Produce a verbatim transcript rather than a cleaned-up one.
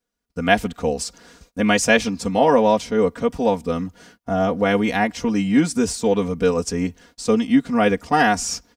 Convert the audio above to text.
the method calls. In my session tomorrow, I'll show a couple of them uh, where we actually use this sort of ability so that you can write a class